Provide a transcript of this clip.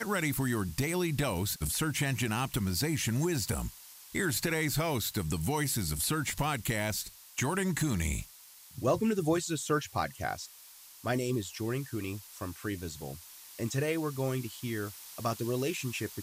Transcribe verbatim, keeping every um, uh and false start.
Get ready for your daily dose of search engine optimization wisdom. Here's today's host of the Voices of Search podcast, Jordan Cooney. Welcome to the Voices of Search podcast. My name is Jordan Cooney from Previsible, and today we're going to hear about the relationship